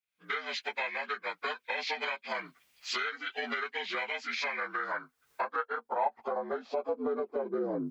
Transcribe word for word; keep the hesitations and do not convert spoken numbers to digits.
ਦੇ ਹਸਪਤਾਲਾਂ ਦੇ ਡਾਕਟਰ ਅਸਮਰੱਥ ਹਨ। ਫਿਰ ਵੀ ਉਹ ਮੇਰੇ ਤੋਂ ਜ਼ਿਆਦਾ ਫੀਸਾਂ ਲੈਂਦੇ ਹਨ ਅਤੇ ਇਹ ਪ੍ਰਾਪਤ ਕਰਨ ਲਈ ਸਖਤ ਮਿਹਨਤ ਕਰਦੇ ਹਨ।